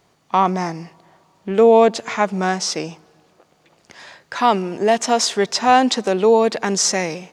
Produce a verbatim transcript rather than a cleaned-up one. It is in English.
Amen. Lord, have mercy. Come, let us return to the Lord and say,